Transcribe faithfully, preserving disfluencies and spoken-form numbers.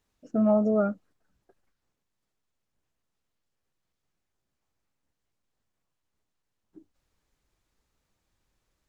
في الموضوع.